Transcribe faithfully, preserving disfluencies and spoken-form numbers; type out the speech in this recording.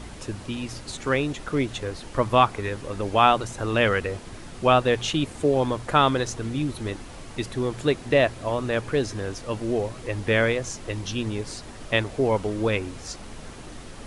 to these strange creatures, provocative of the wildest hilarity, while their chief form of commonest amusement is to inflict death on their prisoners of war in various ingenious and horrible ways.